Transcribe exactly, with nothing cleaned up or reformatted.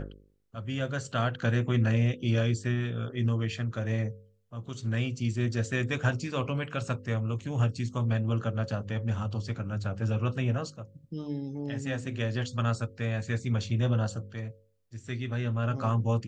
अभी अगर स्टार्ट करे कोई नए एआई से इनोवेशन करें और कुछ नई चीजें, जैसे देख हर चीज ऑटोमेट कर सकते हैं हम लोग, क्यों हर चीज को हम मैनुअल करना चाहते हैं, अपने हाथों से करना चाहते हैं, जरूरत नहीं है ना उसका। हम्म, हम्म, ऐसे ऐसे हम्म, गैजेट्स बना सकते हैं, ऐसी ऐसी मशीनें बना सकते हैं जिससे कि भाई हमारा हम्म, काम बहुत